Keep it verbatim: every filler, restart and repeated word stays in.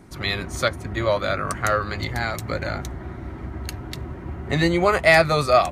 Man, it sucks to do all that, or however many you have, but uh, and then you want to add those up.